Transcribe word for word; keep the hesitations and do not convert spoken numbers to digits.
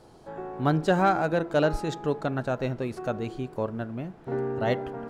मनचाहा अगर कलर से स्ट्रोक करना चाहते हैं तो इसका देखिए कॉर्नर में राइट